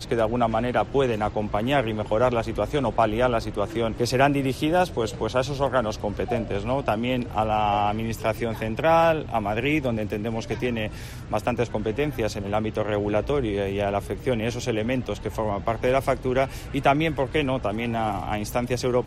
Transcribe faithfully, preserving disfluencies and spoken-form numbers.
que de alguna manera pueden acompañar y mejorar la situación o paliar la situación, que serán dirigidas pues, pues a esos órganos competentes, ¿no? También a la Administración Central, a Madrid, donde entendemos que tiene bastantes competencias en el ámbito regulatorio y a la afección y esos elementos que forman parte de la factura, y también, ¿por qué no?, también a, a instancias europeas